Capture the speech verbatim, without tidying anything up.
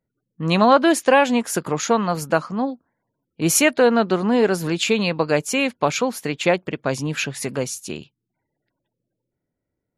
Немолодой стражник сокрушенно вздохнул и, сетуя на дурные развлечения богатеев, пошел встречать припозднившихся гостей.